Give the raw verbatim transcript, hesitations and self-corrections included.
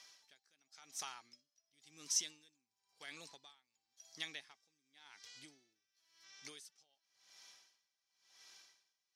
จากเขื่อนน้ำคานสามอยู่ที่เมืองเสียงเงินแขวงหลวงพระบางยังได้รับความยุ่งยากอยู่โดยเฉพาะ